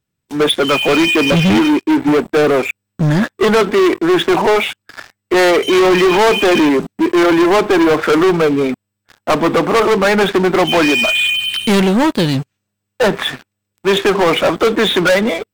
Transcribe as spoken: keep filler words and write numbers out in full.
με στεναχωρεί και με θλίβει mm-hmm. ιδιαιτέρως mm-hmm. είναι ότι δυστυχώς ε, οι, ολιγότεροι, οι ολιγότεροι ωφελούμενοι από το πρόγραμμα είναι στη Μητροπόλη μας. Οι ολιγότεροι. Έτσι. Δυστυχώς. Αυτό τι σημαίνει?